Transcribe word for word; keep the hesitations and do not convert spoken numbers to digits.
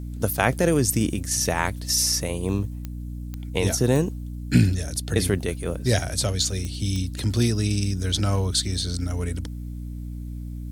the fact that it was the exact same incident, yeah, yeah it's pretty. It's ridiculous. Yeah, it's obviously he completely. There's no excuses. Nobody to